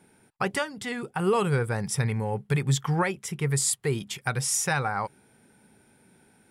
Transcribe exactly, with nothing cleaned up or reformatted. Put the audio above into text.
I don't do a lot of events anymore, but it was great to give a speech at a sellout.